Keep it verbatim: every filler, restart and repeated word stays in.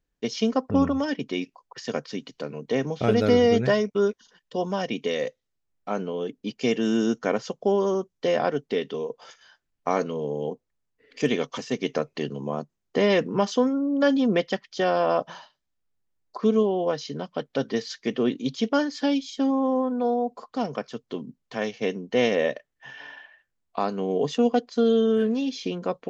で、シンガポールうん。周りで行く癖がついてたので、もうそあ、れでだなるほどね。いぶ遠回りで、あの、行けるから、そこである程度、あの、距離が稼げたっていうのもあって、まあそんなにめちゃくちゃ苦労はしなかったですけど、一番最初の区間がちょっと大変で、あの、お正月にシンガポ